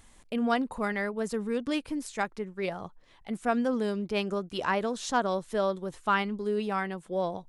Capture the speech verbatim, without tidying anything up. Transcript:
In one corner was a rudely constructed reel, and from the loom dangled the idle shuttle filled with fine blue yarn of wool.